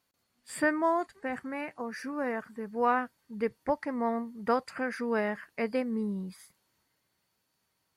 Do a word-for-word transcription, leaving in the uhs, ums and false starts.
Ce mode permet aux joueurs de voir des Pokémon d'autres joueurs et des Miis.